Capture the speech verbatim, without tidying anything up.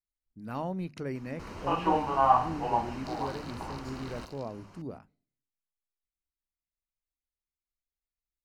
Naomi Kleinek hori liburuaren izenbururako hautua.